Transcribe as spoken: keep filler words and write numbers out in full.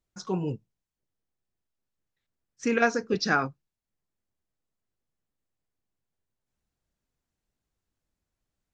común. Sí lo has escuchado.